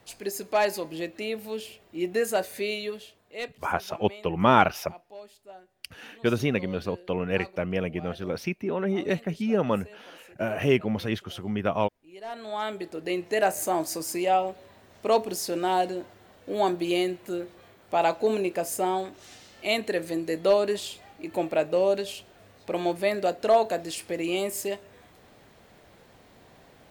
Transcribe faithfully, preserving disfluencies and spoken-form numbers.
Os principais objetivos ja desafios. Vähässä ottelumäärässä. Jota siinäkin mielessä ottelu on erittäin mielenkiintoinen, sillä City on ehkä hieman äh, heikommassa iskussa kuin mitä al... Irá no âmbito de interação social proporcionar um ambiente para a comunicação entre vendedores e compradores, promovendo a troca de experiência.